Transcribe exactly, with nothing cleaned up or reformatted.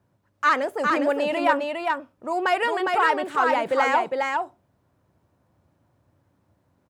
อ่านหนังสือพิมพ์วันนี้หรือยังนี้หรือยังรู้ไหมเรื่องนั้นกลายเป็นข่าวใหญ่ไปแล้ว